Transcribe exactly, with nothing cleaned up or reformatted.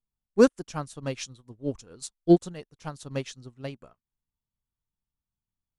With the transformations of the waters, alternate the transformations of labor.